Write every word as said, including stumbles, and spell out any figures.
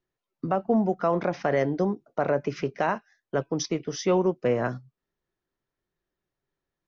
Va convocar un referèndum per ratificar la Constitució Europea.